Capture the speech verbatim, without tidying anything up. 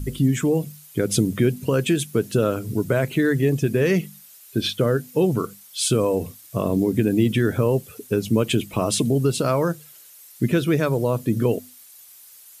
Like usual, got some good pledges, but uh, we're back here again today to start over. So um, we're going to need your help as much as possible this hour because we have a lofty goal.